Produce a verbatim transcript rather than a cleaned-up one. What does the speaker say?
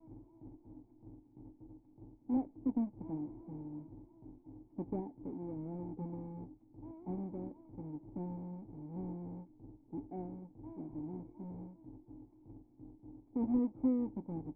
Let's forget about time. Forget that we are older now, indexed in the sun and moon, the earth, evolution. There's no cause for